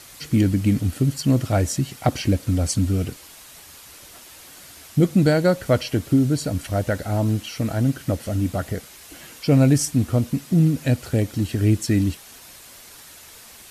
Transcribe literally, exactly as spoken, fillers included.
Spielbeginn um fünfzehn Uhr dreißig abschleppen lassen würde. Mückenberger quatschte Köbis am Freitagabend schon einen Knopf an die Backe. Journalisten konnten unerträglich redselig